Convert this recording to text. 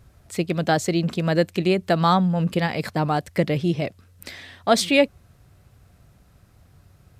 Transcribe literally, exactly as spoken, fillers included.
से के मुतासरीन की मदद के लिए तमाम मुमकिना इक़दामात कर रही है। ऑस्ट्रिया